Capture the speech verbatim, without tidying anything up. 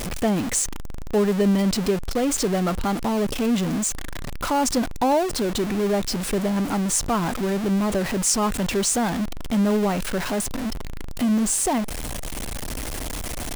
thanks, ordered the men to give place to them upon all occasions, caused an altar to be erected for them on the spot where the mother had softened her son, and the wife her husband, and the sect